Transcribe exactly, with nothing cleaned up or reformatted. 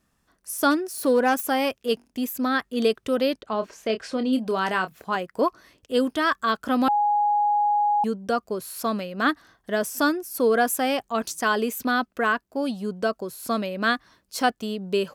सन् सोह्र सय एकतिसमा इलेक्टोरेट अफ सेक्सोनीद्वारा भएको एउटा आक्रमणकारी युद्धको समयमा र सन् सोह्र सय अठचालिसमा प्रागको युद्धको समयमा क्षति बेहोर्छ।